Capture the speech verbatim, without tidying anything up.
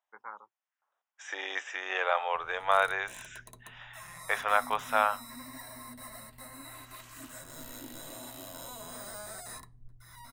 César. Sí, sí, el amor de madres es una cosa...